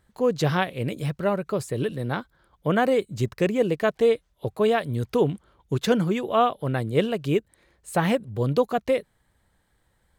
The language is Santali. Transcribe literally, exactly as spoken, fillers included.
ᱠᱚ ᱡᱟᱦᱟᱸ ᱮᱱᱮᱡ ᱦᱮᱯᱨᱟᱣ ᱨᱮᱠᱚ ᱥᱮᱞᱮᱫ ᱞᱮᱱᱟ ᱚᱱᱟᱨᱮ ᱡᱤᱛᱠᱟᱹᱨᱤᱭᱟᱹ ᱞᱮᱠᱟᱛᱮ ᱚᱠᱚᱭᱟᱜ ᱧᱩᱛᱩᱢ ᱩᱪᱷᱟᱹᱱ ᱦᱩᱭᱩᱜᱼᱟ ᱚᱱᱟ ᱧᱮᱞ ᱞᱟᱹᱜᱤᱫ ᱥᱟᱸᱦᱮᱫ ᱵᱚᱱᱫᱚ ᱠᱟᱛᱮᱫ